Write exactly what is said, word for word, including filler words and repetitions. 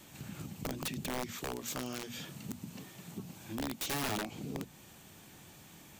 One, two, three, four, five. I need a camel.